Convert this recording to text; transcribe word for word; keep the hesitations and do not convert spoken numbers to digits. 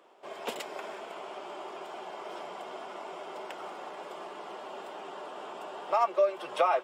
Now I'm going to drive.